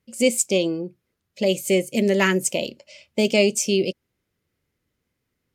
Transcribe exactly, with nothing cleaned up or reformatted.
existing places in the landscape. They go to